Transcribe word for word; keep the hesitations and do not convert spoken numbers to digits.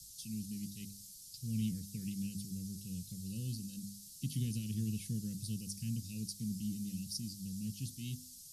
listeners maybe take twenty or thirty minutes or whatever to cover those, and then get you guys out of here with a shorter episode. That's kind of how it's going to be in the off season. There might just be